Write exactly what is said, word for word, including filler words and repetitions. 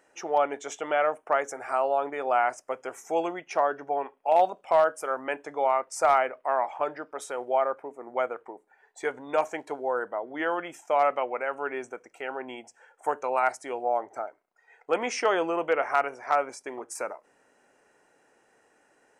Each one, it's just a matter of price and how long they last, but they're fully rechargeable, and all the parts that are meant to go outside are one hundred percent waterproof and weatherproof. So you have nothing to worry about. We already thought about whatever it is that the camera needs for it to last you a long time. Let me show you a little bit of how, to, how this thing would set up.